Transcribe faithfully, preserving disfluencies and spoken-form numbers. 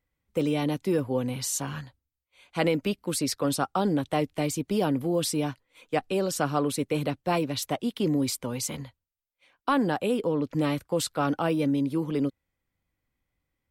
näyttelijänä työhuoneessaan. Hänen pikkusiskonsa Anna täyttäisi pian vuosia ja Elsa halusi tehdä päivästä ikimuistoisen. Anna ei ollut näet koskaan aiemmin juhlinut